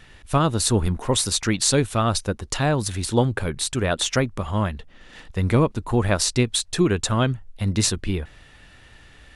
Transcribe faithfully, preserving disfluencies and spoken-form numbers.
Father saw him cross the street so fast that the tails of his long coat stood out straight behind, then go up the courthouse steps two at a time and disappear.